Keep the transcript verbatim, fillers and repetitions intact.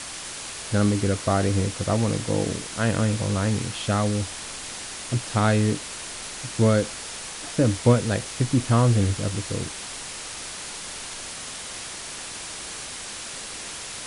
Then I'm gonna get up out of here because I want to go. I ain't, I ain't gonna lie, I need a shower. I'm tired. But I said but like fifty times in this episode.